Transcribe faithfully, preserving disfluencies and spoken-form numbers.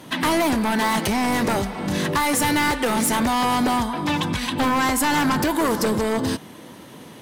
Alembo na gembo, aizana donsa momo, o aizana matugutugu.